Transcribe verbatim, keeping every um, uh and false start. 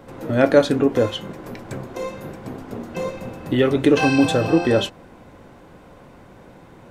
Me voy a quedar sin rupias. Y yo lo que quiero son muchas rupias.